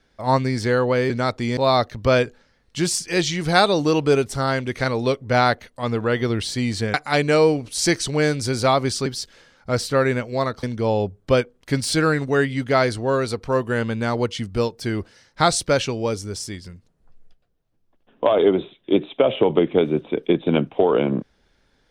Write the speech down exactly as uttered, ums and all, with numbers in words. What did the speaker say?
on these airways, not the clock, but just as you've had a little bit of time to kind of look back on the regular season, I know six wins is obviously uh, starting at one o'clock goal, but considering where you guys were as a program and now what you've built to, how special was this season? Well, it was. It's special because it's it's an important